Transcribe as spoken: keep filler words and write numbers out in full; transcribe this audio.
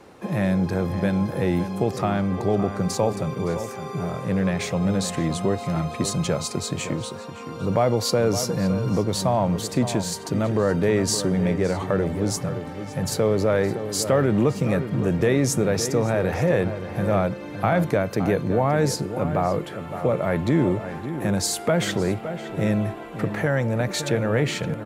and have been a full-time global consultant with uh, international ministries working on peace and justice issues. The Bible says in the book of Psalms, teach us to number our days so we may get a heart of wisdom. And so as I started looking at the days that I still had ahead, I thought, I've got to get wise about what I do, and especially in preparing the next generation.